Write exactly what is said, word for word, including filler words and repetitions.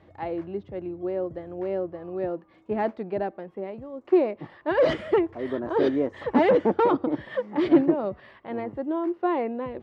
I literally wailed and wailed and wailed. He had to get up and say, "Are you okay?" Are you gonna say yes? I know, I know. And I said, "No, I'm fine." I,